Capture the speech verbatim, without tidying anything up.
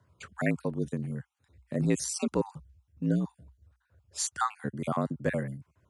rankled within her, and his simple no stung her beyond bearing.